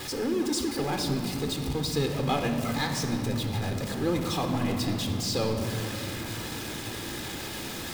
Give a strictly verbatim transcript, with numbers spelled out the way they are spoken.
So earlier this week or last week that you posted about an accident that you had that really caught my attention. So